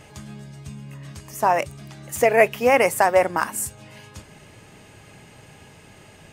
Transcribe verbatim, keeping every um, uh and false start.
Tú sabes, se requiere saber más.